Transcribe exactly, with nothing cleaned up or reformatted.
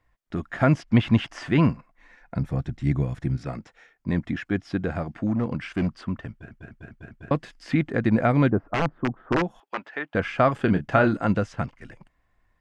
»Du kannst mich nicht zwingen«, antwortet Diego auf dem Sand, nimmt die Spitze der Harpune und schwimmt zum Tempel. Dort zieht er den Ärmel des Anzugs hoch und hält das scharfe Metall an das Handgelenk.